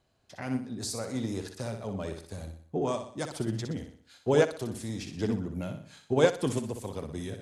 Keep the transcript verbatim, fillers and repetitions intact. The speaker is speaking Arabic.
عن الإسرائيلي يغتال أو ما يغتال، هو يقتل الجميع، هو يقتل في جنوب لبنان، هو يقتل في الضفة الغربية،